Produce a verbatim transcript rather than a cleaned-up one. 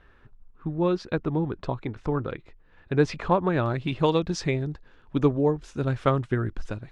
who was at the moment talking to Thorndyke, and as he caught my eye, he held out his hand with a warmth that I found very pathetic.